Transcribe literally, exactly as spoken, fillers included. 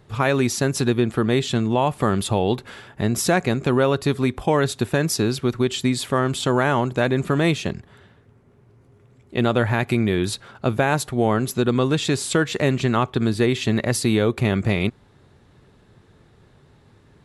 highly sensitive information law firms hold, and second, the relatively porous defenses with which these firms surround that information. In other hacking news, Avast warns that a malicious search engine optimization S E O campaign